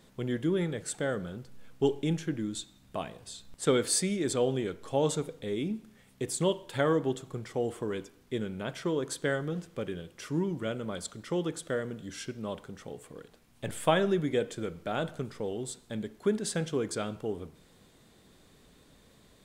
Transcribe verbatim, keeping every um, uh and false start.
When you're doing an experiment, we'll introduce bias. So if C is only a cause of A, it's not terrible to control for it in a natural experiment, but in a true randomized controlled experiment, you should not control for it. And finally, we get to the bad controls, and the quintessential example of a